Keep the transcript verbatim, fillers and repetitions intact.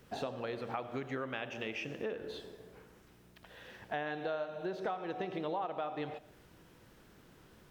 some ways of how good your imagination is. And uh, this got me to thinking a lot about the importance